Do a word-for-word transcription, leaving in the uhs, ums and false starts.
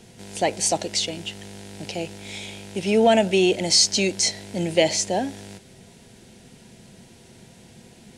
It's like the stock exchange, okay? If you want to be an astute investor,